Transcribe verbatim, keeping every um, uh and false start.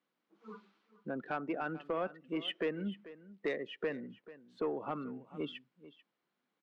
Und dann kam die Antwort, ich bin, der ich bin. So ham, ich